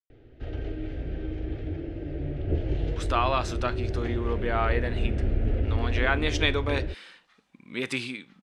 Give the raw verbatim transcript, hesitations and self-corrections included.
Stále sú takí, ktorí urobia jeden hit. No lenže ja v dnešnej dobe je tých